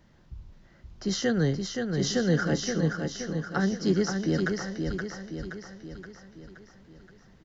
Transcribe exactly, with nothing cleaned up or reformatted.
Тишины, тишины, тишины хочу, хочу, антиреспект.